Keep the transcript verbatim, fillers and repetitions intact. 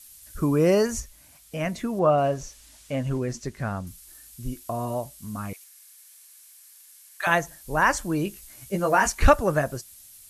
who is, and who was, and who is to come, the Almighty. Guys, last week, in the last couple of episodes,